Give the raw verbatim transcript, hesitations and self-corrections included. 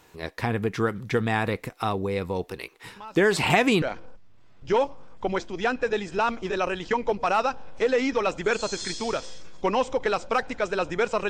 kind of a dr- dramatic uh, way of opening. There's heavy. Yo, como estudiante del Islam y de la religión comparada, he leído las diversas escrituras. Conozco que las prácticas de las diversas